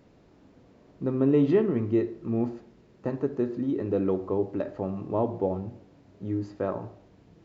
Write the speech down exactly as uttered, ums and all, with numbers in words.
the Malaysian ringgit moved tentatively in the local platform while bond yields fell